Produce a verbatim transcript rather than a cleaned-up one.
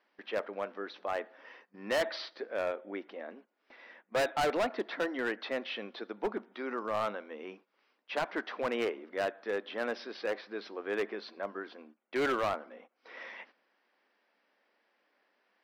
chapter one, verse five next uh, weekend. But I would like to turn your attention to the book of Deuteronomy, chapter twenty-eight. You've got uh, Genesis, Exodus, Leviticus, Numbers, and Deuteronomy.